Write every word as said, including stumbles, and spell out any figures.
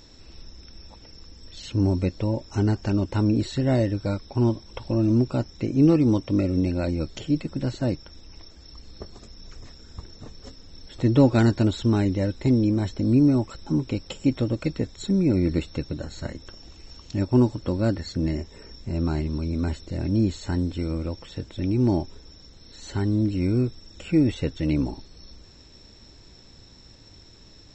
しもべとあなたの民イスラエルがこのところに向かって祈り求める願いを聞いてくださいと。そしてどうかあなたの住まいである天にいまして耳を傾け聞き届けて罪を許してくださいと。このことがですね、前にも言いましたようにさんじゅうろく節にもさんじゅうきゅう節にも